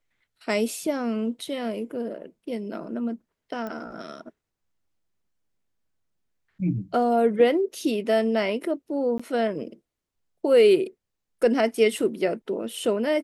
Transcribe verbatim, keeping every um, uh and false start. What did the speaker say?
还像这样一个电脑那么大。嗯，呃，人体的哪一个部分会跟它接触比较多？手那